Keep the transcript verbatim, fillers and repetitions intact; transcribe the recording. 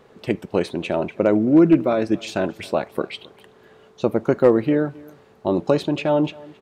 take the placement challenge, but I would advise that you sign up for Slack first. So if I click over here on the placement challenge,